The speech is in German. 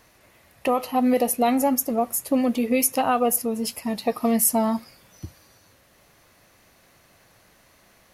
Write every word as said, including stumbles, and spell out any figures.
Dort haben wir das langsamste Wachstum und die höchste Arbeitslosigkeit, Herr Kommissar.